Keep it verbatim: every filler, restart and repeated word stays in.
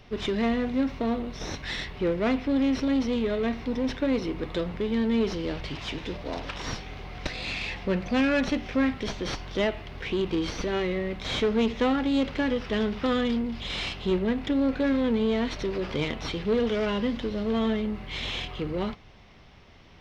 But you have your faults. Your right foot is lazy, your left foot is crazy, but don't be uneasy, I'll teach you to waltz. When Clarence had practiced the step he desired, sure he thought he had got it down fine. He went to a girl and he asked her to dance. He wheeled her out into the line. He walked